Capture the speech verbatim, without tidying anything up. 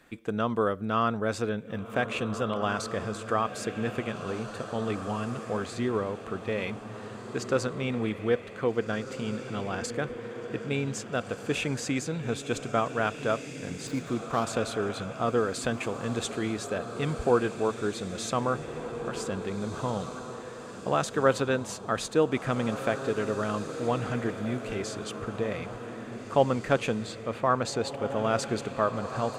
The number of non-resident infections in Alaska has dropped significantly to only one or zero per day. This doesn't mean we've whipped COVID nineteen in Alaska. It means that the fishing season has just about wrapped up, and seafood processors and other essential industries that imported workers in the summer are sending them home. Alaska residents are still becoming infected at around one hundred new cases per day. Coleman Cutchins, a pharmacist with Alaska's Department of Health,